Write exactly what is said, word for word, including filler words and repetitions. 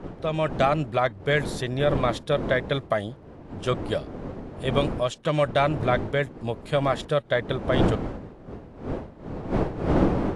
ସପ୍ତମ Dan black belt senior master title ପାଇଁ ଯୋଗ୍ୟ ଏବଂ ଅଷ୍ଟମ ଡାନ୍ ବ୍ଲାକ୍ ବେଲ୍ଟ ମୁଖ୍ୟ ମାଷ୍ଟର ଟାଇଟଲ୍ ପାଇଁ ଯୋଗ୍ୟ।